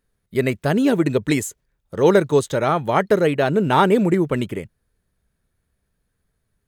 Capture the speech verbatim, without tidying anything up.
என்னை தனியா விடுங்க பிளீஸ். ரோலர் கோஸ்டரா வாட்டர் ரைடான்னு நானே முடிவு பண்ணிக்கிறேன்.